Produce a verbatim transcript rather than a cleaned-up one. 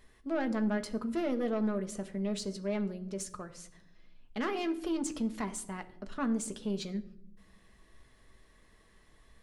Lord Dunbar took very little notice of her nurse's rambling discourse, and I am fain to confess that, upon this occasion,